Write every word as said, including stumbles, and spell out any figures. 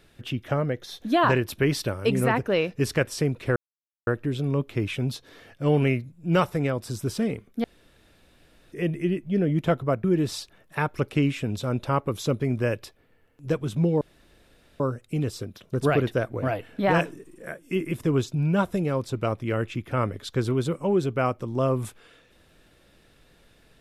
comics yeah, that it's based on. Exactly. You know, it's got the same characters and locations, only nothing else is the same. Yeah. And, it, you know, you talk about gratuitous applications on top of something that that was more, more innocent. Let's right. put it that way. Right. Yeah. That, uh, if there was nothing else about the Archie comics, because it was always about the love